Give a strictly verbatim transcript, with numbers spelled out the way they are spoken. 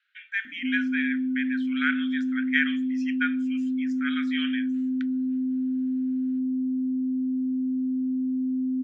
Miles de venezolanos y extranjeros visitan sus instalaciones.